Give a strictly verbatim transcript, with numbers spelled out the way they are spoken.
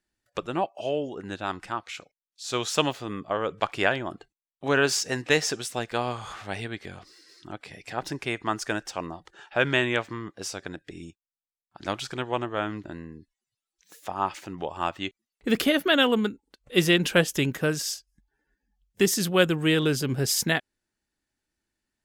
but they're not all in the damn capsule. So some of them are at Bucky Island. Whereas in this, it was like, oh, right, here we go. Okay, Captain Caveman's going to turn up. How many of them is there going to be? And they're just going to run around and faff and what have you. The caveman element is interesting because this is where the realism has snapped.